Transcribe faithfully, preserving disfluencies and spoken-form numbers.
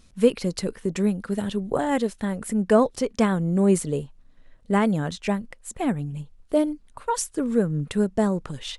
Victor took the drink without a word of thanks and gulped it down noisily. Lanyard drank sparingly, then crossed the room to a bell push